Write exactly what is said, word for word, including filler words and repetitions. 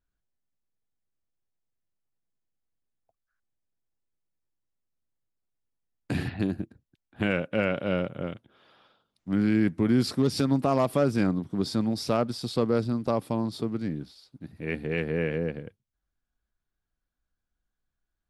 É, é, é, é. E por isso que você não tá lá fazendo, porque você não sabe, se soubesse, você não tava falando sobre isso.